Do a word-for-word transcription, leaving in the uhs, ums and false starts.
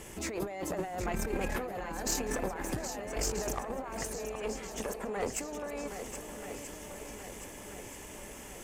treatment, and then my suite mate Corinna, she's a wax therapist. She does all the waxing, she does permanent jewelry.